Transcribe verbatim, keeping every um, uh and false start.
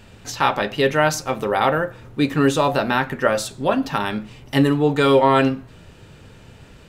top I P address of the router, we can resolve that M A C address one time, and then we'll go on